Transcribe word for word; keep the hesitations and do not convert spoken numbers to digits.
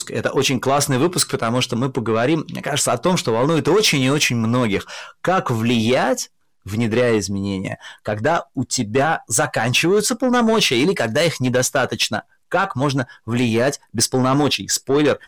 Это очень классный выпуск, потому что мы поговорим, мне кажется, о том, что волнует очень и очень многих. Как влиять, внедряя изменения, когда у тебя заканчиваются полномочия или когда их недостаточно. Как можно влиять без полномочий? Спойлер,